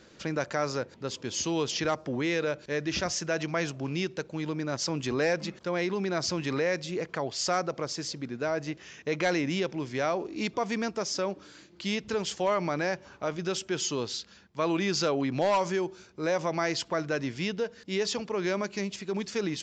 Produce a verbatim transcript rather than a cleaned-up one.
frente da casa das pessoas, tirar poeira, é, deixar a cidade mais bonita com iluminação de L E D. Então é iluminação de L E D, é calçada para acessibilidade, é galeria pluvial e pavimentação que transforma, né, a vida das pessoas. Valoriza o imóvel, leva mais qualidade de vida e esse é um programa que a gente fica muito feliz.